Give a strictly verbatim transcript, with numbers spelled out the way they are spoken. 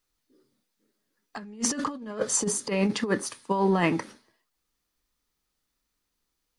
A musical note sustained to its full length.